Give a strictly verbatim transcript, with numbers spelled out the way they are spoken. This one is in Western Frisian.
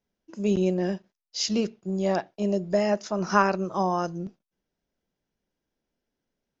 Inkwiene sliepten hja yn it bêd fan harren âlden.